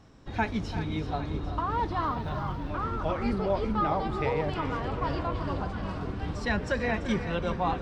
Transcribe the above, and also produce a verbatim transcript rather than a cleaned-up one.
看一期一会。哦，这样子啊。哦，一模一毛五钱。这样买的话，一般是多少钱呢？像这个样一盒的话。